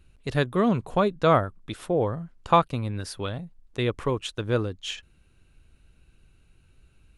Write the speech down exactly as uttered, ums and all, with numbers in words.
It had grown quite dark before, talking in this way, they approached the village.